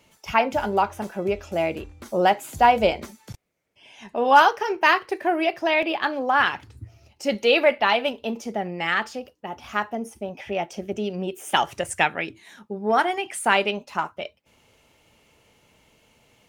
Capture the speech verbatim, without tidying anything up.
Time to unlock some career clarity. Let's dive in. Welcome back to Career Clarity Unlocked. Today we're diving into the magic that happens when creativity meets self-discovery. What an exciting topic.